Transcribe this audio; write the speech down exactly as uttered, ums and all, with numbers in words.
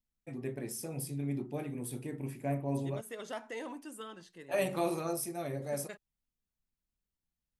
depressão, síndrome do pânico, não sei o quê, por ficar E enclausurado. você, eu já tenho há muitos anos, É, querido. enclausurado assim, não, é só